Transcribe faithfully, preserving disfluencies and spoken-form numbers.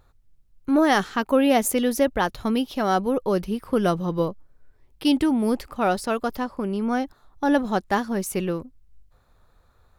মই আশা কৰি আছিলো যে প্ৰাথমিক সেৱাবোৰ অধিক সুলভ হ'ব, কিন্তু মুঠ খৰচৰ কথা শুনি মই অলপ হতাশ হৈছিলোঁ।